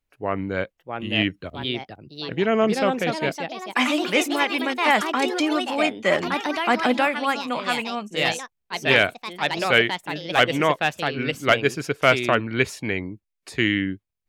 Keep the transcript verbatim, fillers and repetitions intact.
one that one you've that, done. One you've done. Have you done unsolved cases yet? yet? I think this might be my first. I do avoid them. I, I don't, I, I don't like not having answers. Yeah, so, yeah. I've not. So, like, I've this not. Is the first time listening like this is the first to... time listening to